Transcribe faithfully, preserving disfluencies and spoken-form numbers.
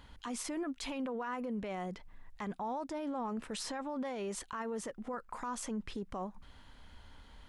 I soon obtained a wagon bed, and all day long for several days I was at work crossing people.